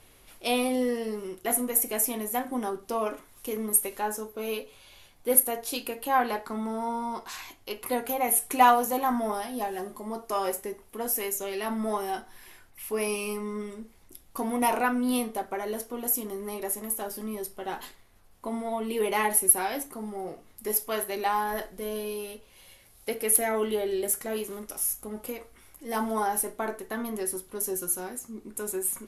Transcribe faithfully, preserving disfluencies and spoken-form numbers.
en las investigaciones de algún autor, que en este caso fue de esta chica que habla como, creo que era Esclavos de la Moda, y hablan como todo este proceso de la moda fue como una herramienta para las poblaciones negras en Estados Unidos para como liberarse, ¿sabes? Como después de la de, de que se abolió el esclavismo, entonces como que la moda hace parte también de esos procesos, ¿sabes? Entonces